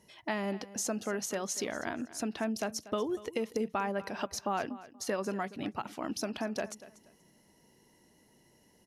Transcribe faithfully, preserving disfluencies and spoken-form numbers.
and some sort of sales C R M. Sometimes that's both if they buy like a HubSpot sales and marketing platform. Sometimes that's